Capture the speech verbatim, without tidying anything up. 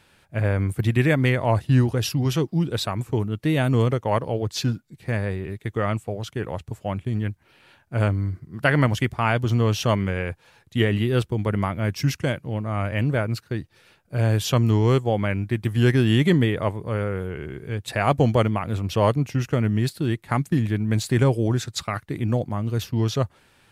Øhm, fordi det der med at hive ressourcer ud af samfundet, det er noget, der godt over tid kan, kan gøre en forskel, også på frontlinjen. Øhm, der kan man måske pege på sådan noget som øh, de allieredes bombardementer i Tyskland under anden verdenskrig, øh, som noget, hvor man det, det virkede ikke med at, øh, terrorbombardementet som sådan. Tyskerne mistede ikke kampviljen, men stille og roligt så trak det enormt mange ressourcer